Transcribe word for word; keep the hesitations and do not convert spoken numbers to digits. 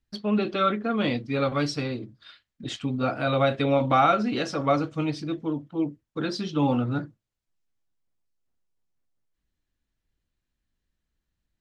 responder teoricamente. E ela vai ser estudar, ela vai ter uma base e essa base é fornecida por, por, por esses donos, né?